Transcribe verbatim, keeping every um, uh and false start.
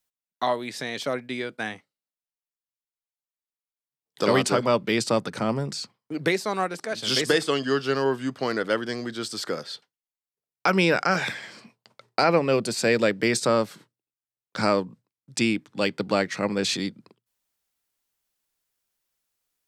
Are we saying, shorty, do your thing? The Are we talking about based off the comments? Based on our discussion. Just based, based on, on your general viewpoint of everything we just discussed. I mean, I I don't know what to say, like, based off how deep, like, the black trauma that she...